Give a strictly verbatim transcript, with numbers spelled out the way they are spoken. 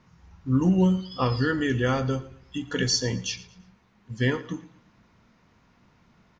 Lua avermelhada e crescente, vento